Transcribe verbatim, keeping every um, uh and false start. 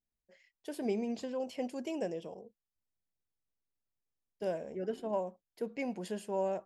就是冥冥之中天注定的那种。对，有的时候就并不是说